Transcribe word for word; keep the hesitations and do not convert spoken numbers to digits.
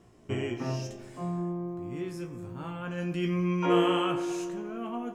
Wir warnen die Maske